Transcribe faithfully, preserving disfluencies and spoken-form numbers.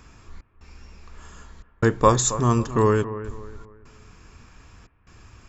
байпас на андроид